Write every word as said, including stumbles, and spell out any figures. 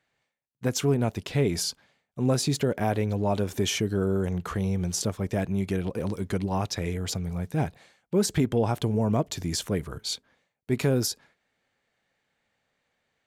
That's really not the case. Unless you start adding a lot of this sugar and cream and stuff like that, and you get a, a good latte or something like that. Most people have to warm up to these flavors because